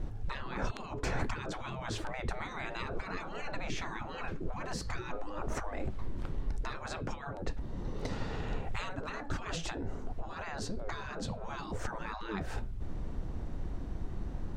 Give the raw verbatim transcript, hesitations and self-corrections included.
Now, I hoped God's will was for me to marry Annette, but I wanted to be sure. I wanted, what does God want for me? That was important. And that question, what is God's will for my life?